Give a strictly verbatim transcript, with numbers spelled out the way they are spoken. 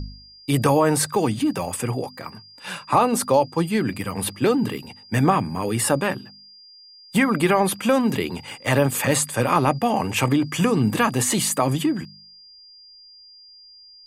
Idag är en skojig dag för Håkan. Han ska på julgransplundring med mamma och Isabelle. Julgransplundring är en fest för alla barn som vill plundra det sista av jul.